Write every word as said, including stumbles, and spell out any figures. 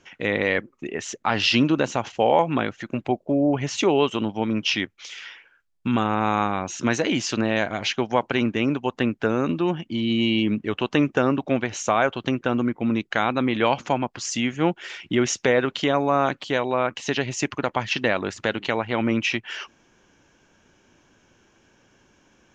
É, esse- agindo dessa forma, eu fico um pouco receoso, não vou mentir. Mas, mas é isso, né? Acho que eu vou aprendendo, vou tentando, e eu tô tentando conversar, eu tô tentando me comunicar da melhor forma possível, e eu espero que ela, que ela, que seja recíproco da parte dela. Eu espero que ela realmente